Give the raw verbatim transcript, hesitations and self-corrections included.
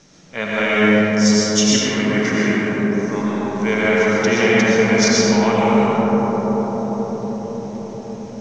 And then stupidly retreated from there for dinner to finish his body.